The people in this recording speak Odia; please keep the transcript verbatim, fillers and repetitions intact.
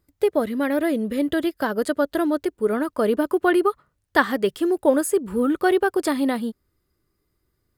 ଏତେ ପରିମାଣର ଇନ୍‌ଭେଣ୍ଟୋରୀ କାଗଜପତ୍ର ମୋତେ ପୂରଣ କରିବାକୁ ପଡ଼ିବ, ତାହା ଦେଖି ମୁଁ କୌଣସି ଭୁଲ୍ କରିବାକୁ ଚାହେଁ ନାହିଁ।